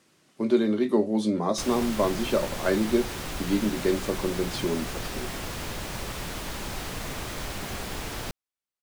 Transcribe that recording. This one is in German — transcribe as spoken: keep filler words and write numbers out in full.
Unter den rigorosen Maßnahmen waren sicher auch einige, die gegen die Genfer Konventionen verstoßen.